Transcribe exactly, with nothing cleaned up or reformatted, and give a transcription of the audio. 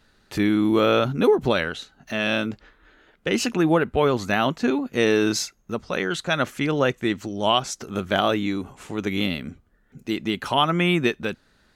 to uh, newer players. And basically what it boils down to is the players kind of feel like they've lost the value for the game. The the economy, the, the